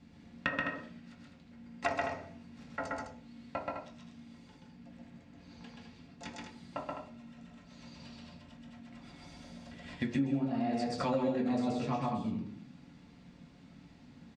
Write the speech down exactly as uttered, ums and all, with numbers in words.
If you want to add color, then also chop them.